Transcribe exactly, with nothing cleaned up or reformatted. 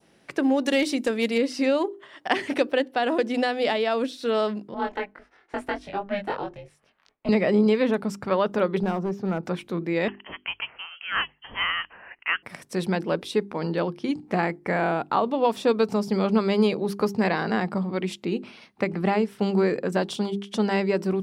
Kto múdrejší to vyriešil, ako pred pár hodinami a ja už len tak sa stačí opäť a odísť. Inak ani nevieš, ako skvelé to robíš, naozaj sú na to štúdie. Ak chceš mať lepšie pondelky, tak alebo vo všeobecnosti možno menej úzkostné rána, ako hovoríš ty, tak vraj funguje začleniť čo najviac